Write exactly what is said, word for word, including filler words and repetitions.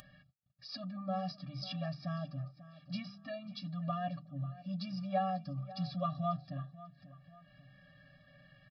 Sob o mastro estilhaçado, distante do barco e desviado de sua rota,